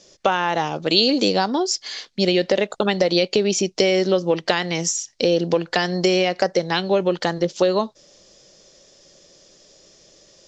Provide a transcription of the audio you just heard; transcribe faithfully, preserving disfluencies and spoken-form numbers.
para abril, digamos, mire, yo te recomendaría que visites los volcanes, el volcán de Acatenango, el volcán de Fuego.